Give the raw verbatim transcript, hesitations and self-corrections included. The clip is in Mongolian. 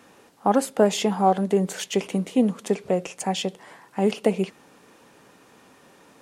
Орос Польшийн хоорондын зөрчил, тэндхийн нөхцөл байдал цаашид аюултай хэл